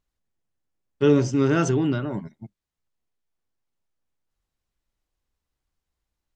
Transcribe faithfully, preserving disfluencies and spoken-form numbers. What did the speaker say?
Pero no es, no es en la segunda, ¿no?